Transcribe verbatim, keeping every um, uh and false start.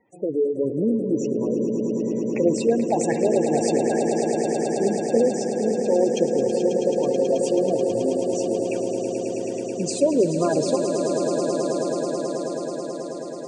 de dos mil diecinueve creció en pasajeros nacionales un tres punto ocho por ciento con relación a dos mil dieciocho y solo en marzo